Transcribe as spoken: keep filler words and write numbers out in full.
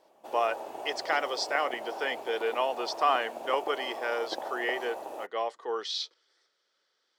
But it's kind of astounding to think that in all this time, nobody has created a golf course